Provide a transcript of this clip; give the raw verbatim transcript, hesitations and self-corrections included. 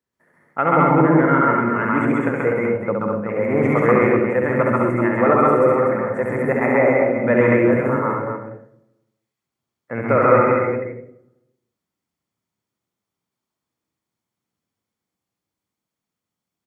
انا مبسوط ان انا ما عنديش مشكله تاني. طب ما تهمنيش حريه، شايف ان ده خلاص يعني ولا خلاص، شايف ان دي حاجه بلاوي لازم أعملها. انت رأيك؟